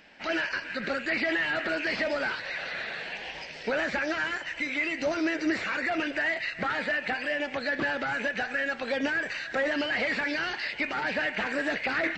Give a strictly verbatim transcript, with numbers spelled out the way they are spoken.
पण प्रत्यक्ष नाही अप्रत्यक्ष बोला. मला सांगा की गेली दोन महिने तुम्ही सारखं म्हणताय बाळासाहेब ठाकरे यांना पकडणार बाळासाहेब ठाकरे यांना पकडणार. पहिलं मला हे सांगा की बाळासाहेब ठाकरेचं काय